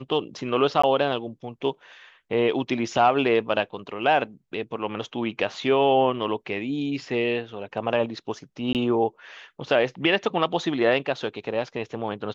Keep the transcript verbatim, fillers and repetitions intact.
punto, si no lo es ahora, en algún punto eh, utilizable para controlar eh, por lo menos tu ubicación o lo que dices o la cámara del dispositivo. O sea, es, viene esto con una posibilidad en caso de que creas que en este momento no